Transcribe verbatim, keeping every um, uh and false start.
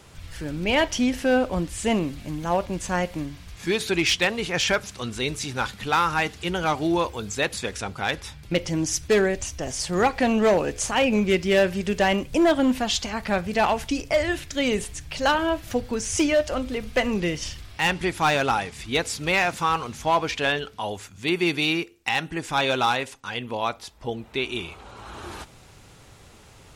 Für mehr Tiefe und Sinn in lauten Zeiten. Fühlst du dich ständig erschöpft und sehnst dich nach Klarheit, innerer Ruhe und Selbstwirksamkeit? Mit dem Spirit des Rock'n'Roll zeigen wir dir, wie du deinen inneren Verstärker wieder auf die Elf drehst. Klar, fokussiert und lebendig. Amplify Your Life. Jetzt mehr erfahren und vorbestellen auf w w w punkt amplify your life ein wort punkt de.